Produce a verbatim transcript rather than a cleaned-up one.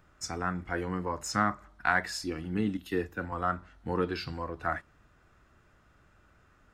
مثلا پیام واتساپ، عکس یا ایمیلی که احتمالاً مورد شما رو تحت